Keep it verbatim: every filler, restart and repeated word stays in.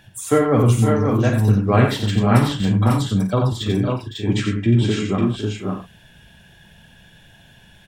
Furrows, furrows left and right to rise in a constant altitude, altitude which reduces run.